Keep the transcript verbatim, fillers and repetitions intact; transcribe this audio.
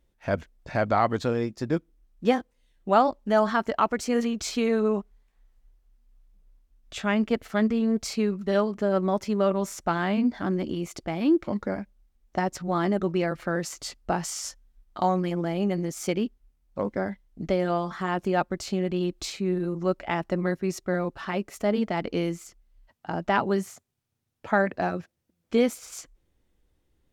have have the opportunity to do? Yeah. Well, they'll have the opportunity to try and get funding to build the multimodal spine on the East Bank. Okay. That's one. It'll be our first bus-only lane in the city. Okay. They'll have the opportunity to look at the Murfreesboro Pike study. That is, uh, that was part of this